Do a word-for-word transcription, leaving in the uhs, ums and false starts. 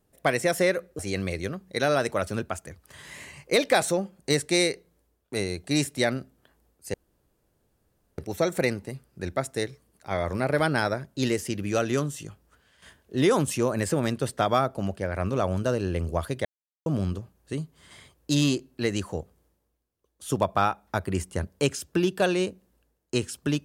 parecía ser así en medio, ¿no? Era la decoración del pastel. El caso es que eh, Cristian se puso al frente del pastel, agarró una rebanada y le sirvió a Leoncio. Leoncio en ese momento estaba como que agarrando la onda del lenguaje que hay en todo el mundo, ¿sí? Y le dijo su papá a Cristian, explícale, explícale